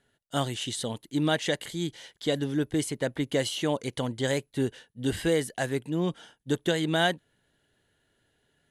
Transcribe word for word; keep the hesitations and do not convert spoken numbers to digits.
enrichissante. Imad Chakri, qui a développé cette application, est en direct de Fès avec nous. Docteur Imad.